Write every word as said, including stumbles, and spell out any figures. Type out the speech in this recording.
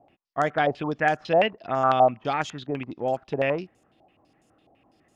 All right, guys. So with that said, um, Josh is going to be off today.